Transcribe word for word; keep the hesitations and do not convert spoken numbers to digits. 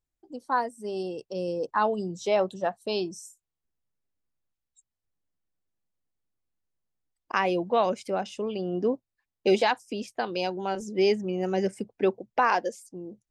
De fazer é, a unha em gel, tu já fez? Ah, eu gosto, eu acho lindo. Eu já fiz também algumas vezes, menina, mas eu fico preocupada, assim.